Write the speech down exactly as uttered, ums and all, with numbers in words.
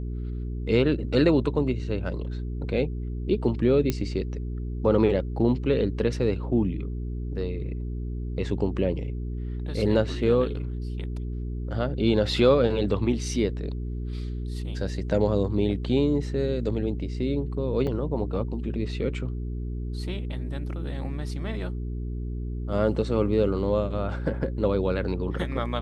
Él, él debutó con dieciséis años, ¿ok? Y cumplió diecisiete. Bueno, mira, cumple el trece de julio de, de su cumpleaños. trece Él de julio nació, del dos mil siete. ajá, y nació en el dos mil siete. O Sí. sea, si estamos a dos mil quince, dos mil veinticinco, oye, ¿no? Como que va a cumplir dieciocho. Sí, en dentro de un mes y medio. Ah, entonces olvídalo, no va a, no va a igualar ningún récord. No, no